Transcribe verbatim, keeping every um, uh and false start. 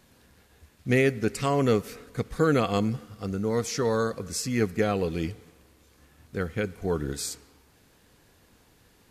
made the town of Capernaum on the north shore of the Sea of Galilee their headquarters.